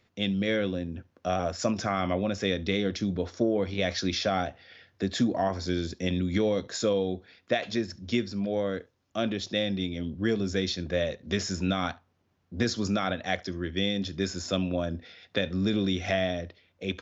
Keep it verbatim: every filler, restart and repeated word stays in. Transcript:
in Maryland uh, sometime, I want to say a day or two before he actually shot the two officers in New York. So that just gives more understanding and realization that this is not, this was not an act of revenge. This is someone that literally had a